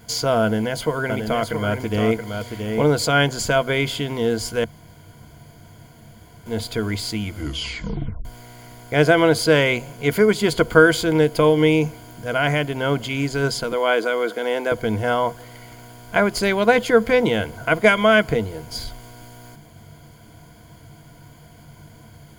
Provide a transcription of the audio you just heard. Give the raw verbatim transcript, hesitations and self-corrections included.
Son, and that's what we're going to be talking about today. about today. One of the signs of salvation is that is to receive. Guys, I'm going to say, if it was just a person that told me that I had to know Jesus, otherwise I was going to end up in hell, I would say, well, that's your opinion. I've got my opinions.